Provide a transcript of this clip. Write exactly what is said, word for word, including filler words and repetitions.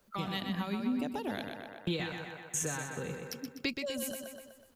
on it and how you can get better at it. Yeah, exactly. Because